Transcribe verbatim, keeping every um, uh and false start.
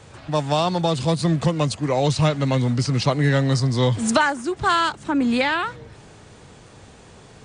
War warm, aber trotzdem konnte man es gut aushalten, wenn man so ein bisschen in den Schatten gegangen ist und so. Es war super familiär.